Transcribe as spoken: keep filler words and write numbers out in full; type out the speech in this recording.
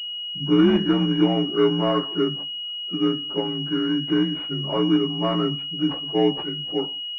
Brigham Young marched to the congregation. I will manage this voting for